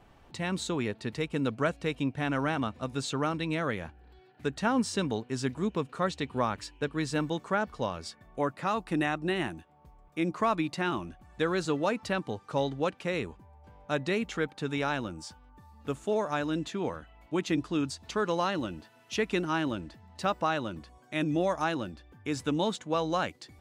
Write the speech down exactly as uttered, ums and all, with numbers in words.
Tamsuya to take in the breathtaking panorama of the surrounding area. The town's symbol is a group of karstic rocks that resemble crab claws, or Khao Kanab Nan. In Krabi town, there is a white temple called Wat Keu. A day trip to the islands. The four-island tour, which includes Turtle Island, Chicken Island, Tup Island, and Moore Island, is the most well-liked.